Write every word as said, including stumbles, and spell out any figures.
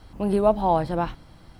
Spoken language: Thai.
มึงคิดว่าพอใช่ปะ